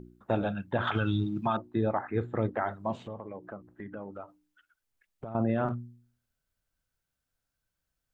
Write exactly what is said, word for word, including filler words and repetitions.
مثلا الدخل المادي راح يفرق عن مصر لو كان في دولة ثانية.